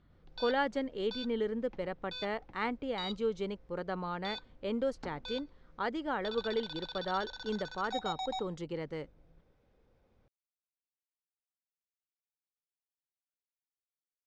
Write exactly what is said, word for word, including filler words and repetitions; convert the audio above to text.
Collagen பதினெட்டிலிருந்து பெறப்பட்ட antiangiogenic புரதமான endostatin அதிக அளவுகளில் இருப்பதால் இந்த பாதுகாப்பு தோன்றுகிறது.